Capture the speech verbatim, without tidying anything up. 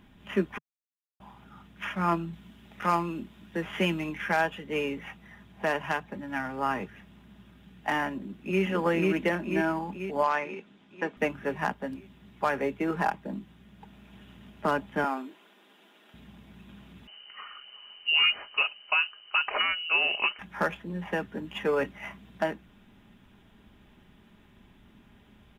to grow from, from the seeming tragedies that happen in our life. And usually you, we don't you, know you, why you, the things that happen, why they do happen. But, um... the person is open to it. Uh,